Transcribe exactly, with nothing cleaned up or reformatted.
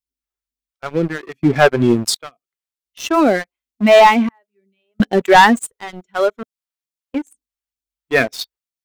I wonder if you have any in stock. Sure. May I have your name, address, and telephone, please? Yes.